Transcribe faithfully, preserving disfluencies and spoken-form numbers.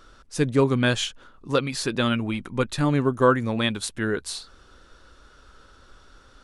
said Gilgamesh. "Let me sit down and weep, but tell me regarding the land of spirits."